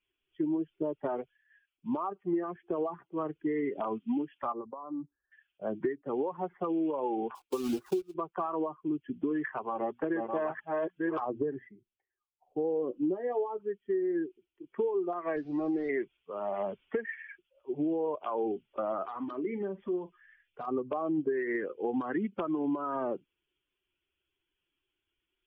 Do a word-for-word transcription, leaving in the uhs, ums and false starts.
چې موږ ته تر مارچ میاشته وخت ورکړي او موږ طالبان دې ته وهڅو او خپل نفوذ به کار واخلو چې دوی خبرو اترې ته حاضر شي. خو نه یوازې چې ټول دغه ژمنې تش وو او عملي نه شو، طالبان د عمري په نومه